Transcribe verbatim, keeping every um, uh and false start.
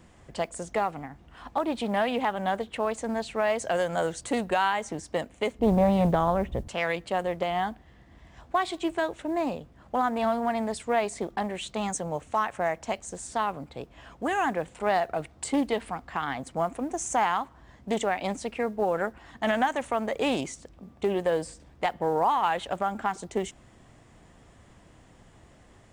for Texas governor. Oh, did you know you have another choice in this race other than those two guys who spent fifty million dollars to tear each other down? Why should you vote for me? Well, I'm the only one in this race who understands and will fight for our Texas sovereignty. We're under threat of two different kinds, one from the south due to our insecure border, and another from the east due to those that barrage of unconstitutional